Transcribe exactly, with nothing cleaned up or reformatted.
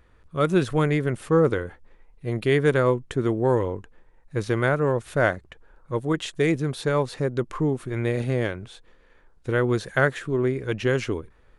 Others went even further, and gave it out to the world as a matter of fact, of which they themselves had the proof in their hands, that I was actually a Jesuit.